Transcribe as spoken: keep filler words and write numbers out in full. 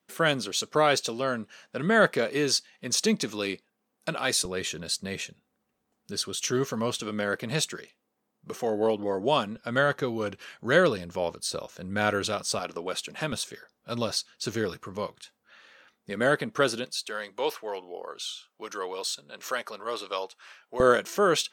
Friends are surprised to learn that America is, instinctively, an isolationist nation. This was true for most of American history. Before World War One, America would rarely involve itself in matters outside of the Western Hemisphere, unless severely provoked. The American presidents during both World Wars, Woodrow Wilson and Franklin Roosevelt, were at first